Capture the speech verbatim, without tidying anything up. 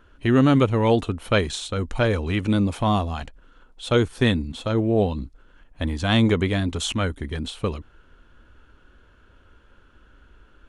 He remembered her altered face, so pale even in the firelight, so thin, so worn, and his anger began to smoke against Philip.